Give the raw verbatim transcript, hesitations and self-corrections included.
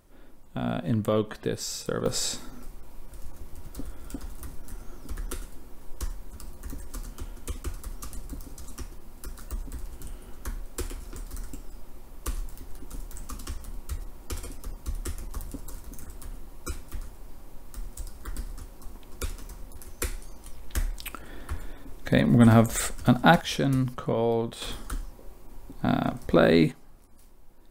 uh, invoke this service. Okay, we're going to have an action called uh, play,